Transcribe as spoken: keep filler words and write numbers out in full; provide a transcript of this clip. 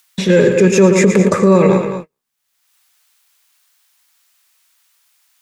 是就只有去补课了。